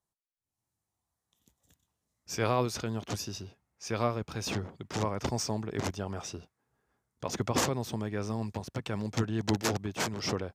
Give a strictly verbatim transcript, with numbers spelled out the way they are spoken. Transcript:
C'est rare de se réunir tous ici. C'est rare et précieux de pouvoir être ensemble et vous dire merci. Parce que parfois dans son magasin, on ne pense pas qu'à Montpellier, Beaubourg, Béthune ou Cholet.